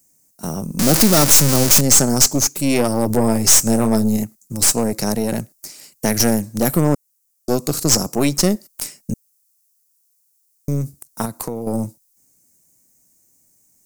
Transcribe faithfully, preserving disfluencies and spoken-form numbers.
A motiváciu na učenie sa na skúšky alebo aj smerovanie vo svojej kariére. Takže ďakujem, že do tohto zapojíte. Ako